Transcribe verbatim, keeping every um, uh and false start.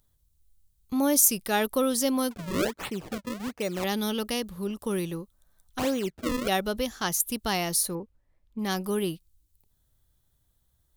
মই স্বীকাৰ কৰোঁ যে মই ঘৰত চিচিটিভি কেমেৰা নলগাই ভুল কৰিলোঁ আৰু এতিয়া ইয়াৰ বাবে শাস্তি পাই আছোঁ। নাগৰিক